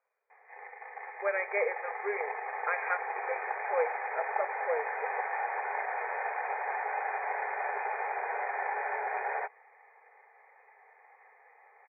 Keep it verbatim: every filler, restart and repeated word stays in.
when I get in the room, I have to make a choice at some point.